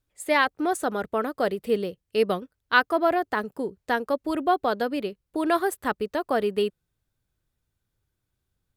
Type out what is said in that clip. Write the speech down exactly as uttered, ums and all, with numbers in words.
ସେ ଆତ୍ମସମର୍ପଣ କରିଥିଲେ ଏବଂ ଆକବର ତାଙ୍କୁ ତାଙ୍କ ପୂର୍ବ ପଦବୀରେ ପୁନଃସ୍ଥାପିତ କରିଦେଇ